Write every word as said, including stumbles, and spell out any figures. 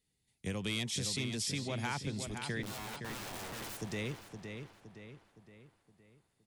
It'll be interesting, It'll be interesting to see what to happens see what with Kerry. The date, the date, the date, the date, the date.